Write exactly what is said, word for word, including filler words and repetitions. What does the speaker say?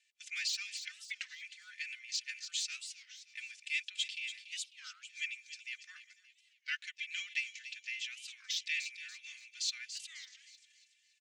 With myself ever between our enemies and herself, and with Gantos Cannon, his orders, winning to the apartment, there could be no danger to Dejah Thoris standing there alone beside the throne.